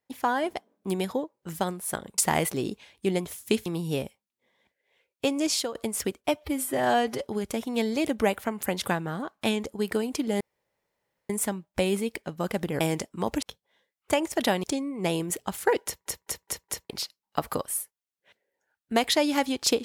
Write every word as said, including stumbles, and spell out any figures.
five, numéro vingt-cinq. Precisely, you'll learn fifty me here. In this short and sweet episode, we're taking a little break from French grammar and we're going to learn some basic vocabulary and more. Thanks for joining. Names of fruit, of course. Make sure you have your cheat